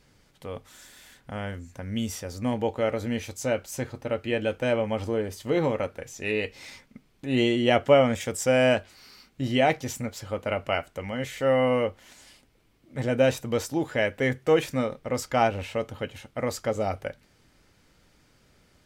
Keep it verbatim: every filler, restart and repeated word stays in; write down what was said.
Тобто, там, місяць. З одного боку, я розумію, що це психотерапія для тебе, можливість виговоритись. І, і я певен, що це якісний психотерапевт, тому що глядач тебе слухає, ти точно розкажеш, що ти хочеш розказати.